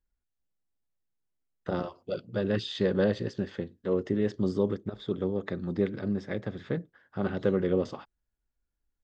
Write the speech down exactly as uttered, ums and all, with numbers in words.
طب بلاش بلاش اسم الفيلم، لو قلت لي اسم الضابط نفسه اللي هو كان مدير الأمن ساعتها في الفيلم أنا هعتبر الإجابة صح.